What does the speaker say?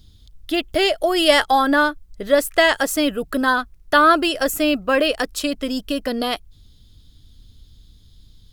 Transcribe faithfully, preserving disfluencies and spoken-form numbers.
किट्ठे होइयै औना रस्तै असें रुकना तां बी असें बड़े अच्छे तरीके कन्नै